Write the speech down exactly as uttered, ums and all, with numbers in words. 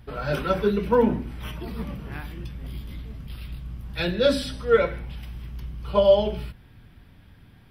But I had nothing to prove. And this script called